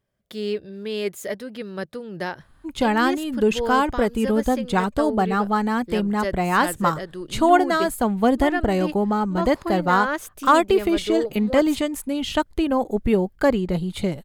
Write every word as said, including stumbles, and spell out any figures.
ꯀꯤ મેચ અદુગી મતુંગદા ચણાની દુષ્કાળ પ્રતિરોધક જાતો બનાવવાના તેમના પ્રયાસમાં છોડના સંવર્ધન પ્રયોગોમાં મદદ કરવા આર્ટિફિશિયલ ઇન્ટેલિજન્સની શક્તિનો ઉપયોગ કરી રહી છે.